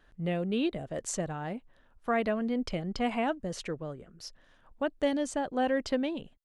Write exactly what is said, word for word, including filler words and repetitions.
"No need of it," said I, "for I don't intend to have Mister Williams. What then is that letter to me?"